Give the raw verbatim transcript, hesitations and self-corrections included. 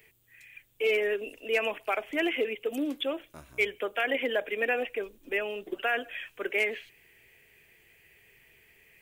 Eh, digamos, parciales he visto muchos. Ajá. El total es la primera vez que veo un total, porque es